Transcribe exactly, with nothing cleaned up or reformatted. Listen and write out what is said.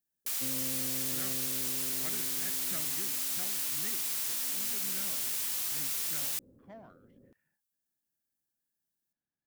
So, what does that tell you? It tells me that even though they sell cars,